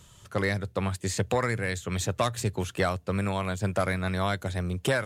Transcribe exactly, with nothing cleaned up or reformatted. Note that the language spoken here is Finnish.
oli ehdottomasti se Pori-reissu, missä taksikuski auttoi minua. Olen sen tarinan jo aikaisemmin kertonut.